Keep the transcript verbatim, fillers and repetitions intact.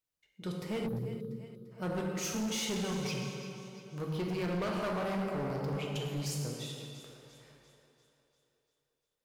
Do tego, aby czuć się dobrze, bo kiedy ja macham ręką na tą rzeczywistość,